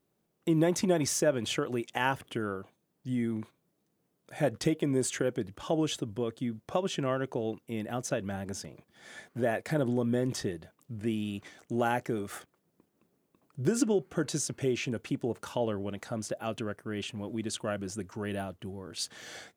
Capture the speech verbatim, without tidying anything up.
In nineteen ninety-seven, shortly after you had taken this trip and published the book, you published an article in Outside Magazine that kind of lamented the lack of visible participation of people of color when it comes to outdoor recreation, what we describe as the great outdoors.